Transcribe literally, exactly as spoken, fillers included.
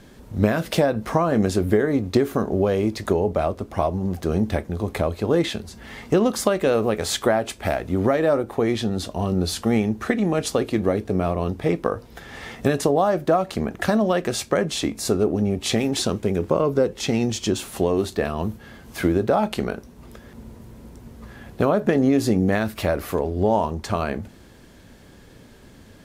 MathCAD Prime is a very different way to go about the problem of doing technical calculations. It looks like a, like a scratch pad. You write out equations on the screen pretty much like you'd write them out on paper. And it's a live document, kind of like a spreadsheet, so that when you change something above, that change just flows down through the document. Now, I've been using MathCAD for a long time.